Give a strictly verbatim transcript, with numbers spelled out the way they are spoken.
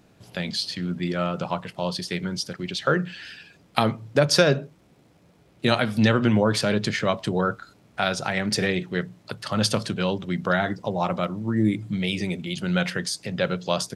thanks to the uh, the hawkish policy statements that we just heard. Um, that said, you know, I've never been more excited to show up to work as I am today. We have a ton of stuff to build. We bragged a lot about really amazing engagement metrics in Debit Plus. The